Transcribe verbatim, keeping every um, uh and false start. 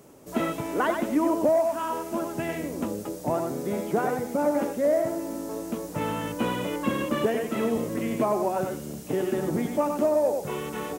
Like you go half a thing on the driver again. Then you fever was killing reaper so.